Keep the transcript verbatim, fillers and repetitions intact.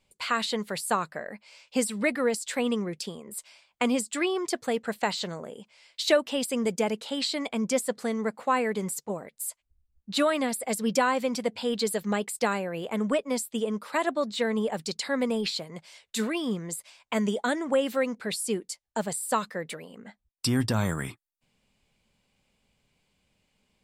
passion for soccer, his rigorous training routines, and his dream to play professionally, showcasing the dedication and discipline required in sports. Join us as we dive into the pages of Mike's diary and witness the incredible journey of determination, dreams, and the unwavering pursuit of a soccer dream. Dear Diary,